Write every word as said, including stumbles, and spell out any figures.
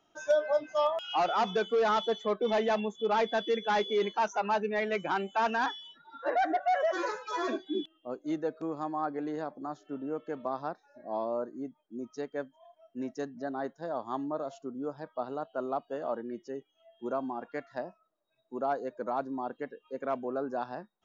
और अब देखो यहाँ पे छोटू भैया मुस्कुराए खातिर काहे कि इनका समझ में आइले घंटा ना। और ये देखो हम आ गए है अपना स्टूडियो के बाहर और ये नीचे के नीचे जन आए थे और हमारा स्टूडियो है पहला तल्ला पे और नीचे पूरा मार्केट है, पूरा एक राज मार्केट एक बोलल जा है।